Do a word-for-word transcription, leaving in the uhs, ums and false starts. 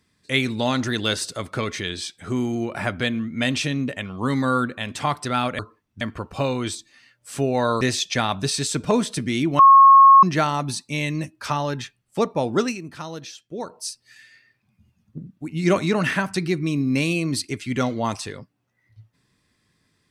a laundry list of coaches who have been mentioned and rumored and talked about and proposed for this job. This is supposed to be one of the jobs in college football, really in college sports. You don't, you don't have to give me names if you don't want to.